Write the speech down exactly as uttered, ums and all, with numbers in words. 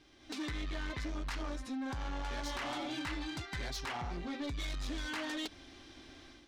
We got two choices tonight. That's right. That's right. And when they get you ready.